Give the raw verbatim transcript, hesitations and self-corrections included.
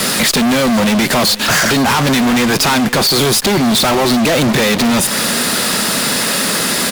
next to no money because I didn't have any money at the time because as a student I wasn't getting paid, and I